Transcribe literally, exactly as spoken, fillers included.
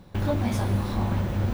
เข้าไปสนค